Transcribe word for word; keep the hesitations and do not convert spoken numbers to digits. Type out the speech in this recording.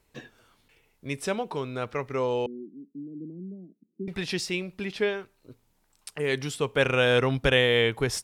Iniziamo con proprio una domanda semplice semplice, eh, giusto per rompere questo